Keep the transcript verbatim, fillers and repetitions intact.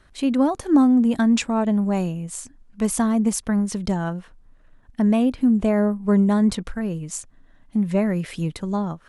She dwelt among the untrodden ways, beside the springs of Dove, a maid whom there were none to praise, and very few to love.